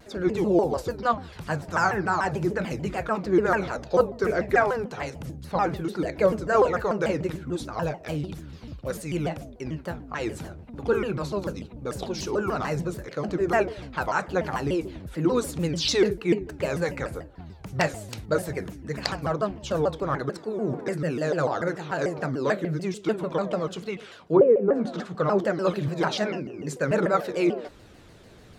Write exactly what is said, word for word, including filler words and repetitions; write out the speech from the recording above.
اللي هو وصلنا هتتعامل بعد جدا هيديك اكونت بيبقى هتحط الاكونت هتدفع الفلوس الاكونت ده والاكونت ده هيديك فلوس على اي وسيله انت عايزها بكل البساطه دي. بس خش قول له انا عايز بس اكونت بيبال هبعت لك عليه فلوس من شركه كذا كذا بس بس كده. دي كانت حلقه النهارده ان شاء الله تكون عجبتكم وباذن الله لو عجبتك الحلقه تعمل لايك للفيديو واشترك في القناه لو ما شفتني ولازم تشترك في القناه وتعمل لايك للفيديو عشان نستمر بقى في ايه